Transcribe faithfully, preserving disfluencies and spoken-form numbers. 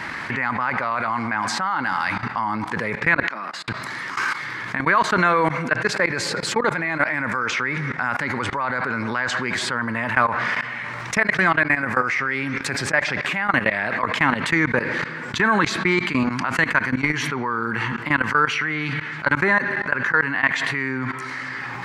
down by God on Mount Sinai on the day of Pentecost. And we also know that this date is sort of an anniversary. I think it was brought up in last week's sermonette, how technically on an anniversary, since it's actually counted at or counted to, but generally speaking, I think I can use the word anniversary, an event that occurred in Acts two